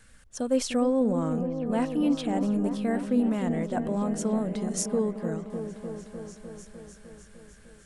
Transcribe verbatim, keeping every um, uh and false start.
So they stroll along, laughing and chatting in the carefree manner that belongs alone to the schoolgirl.